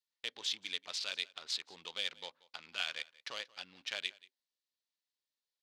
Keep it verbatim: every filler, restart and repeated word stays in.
È possibile passare al secondo verbo, andare, cioè annunciare